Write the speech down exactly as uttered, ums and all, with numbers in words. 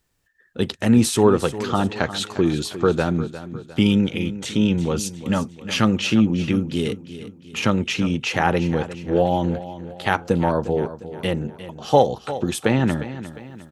like any sort of like context clues for them being a team was, you know, Shang-Chi, we do get Shang-Chi chatting with Wong, Captain Marvel, and Hulk, Bruce Banner.